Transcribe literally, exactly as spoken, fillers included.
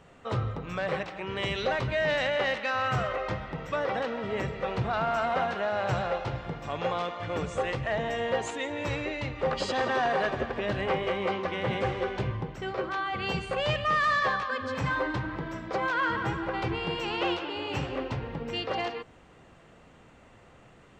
महकने लगेगा बदन ये तुम्हारा, हम आँखों से ऐसी शरारत करेंगे, तुम्हारी सिवा कुछ ना चाहत करेंगे कि जब